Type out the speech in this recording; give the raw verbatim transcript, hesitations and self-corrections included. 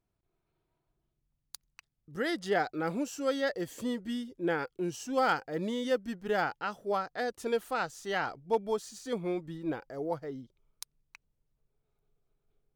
Bridge a n'ahosuo yɛ efi bi na nsuo a ani yɛ bibire a ahoa ɛtene fa ase a bobo sisi ho bi na ɛwɔ ha yi.